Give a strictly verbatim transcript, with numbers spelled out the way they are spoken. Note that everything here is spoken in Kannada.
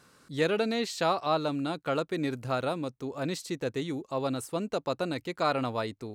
ಎರಡನೇ ಷಾ ಆಲಂನ ಕಳಪೆ ನಿರ್ಧಾರ ಮತ್ತು ಅನಿಶ್ಚಿತತೆಯು ಅವನ ಸ್ವಂತ ಪತನಕ್ಕೆ ಕಾರಣವಾಯಿತು.